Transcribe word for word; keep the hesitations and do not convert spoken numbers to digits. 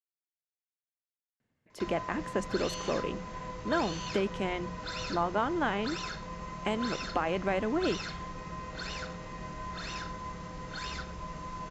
to get access to those clothing. No, they can log online and buy it right away.